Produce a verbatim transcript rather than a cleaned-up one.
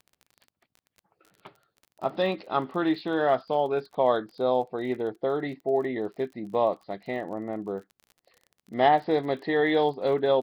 I think, I'm pretty sure I saw this card sell for either thirty, forty, or fifty bucks. I can't remember. Massive Materials, Odell